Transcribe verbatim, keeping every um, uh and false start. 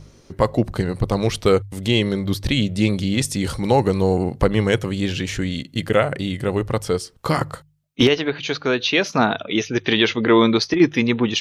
покупками, потому что в гейм-индустрии деньги есть, и их много, но помимо этого есть же еще и игра, и игровой процесс. Как? Я тебе хочу сказать честно, если ты перейдешь в игровую индустрию, ты не будешь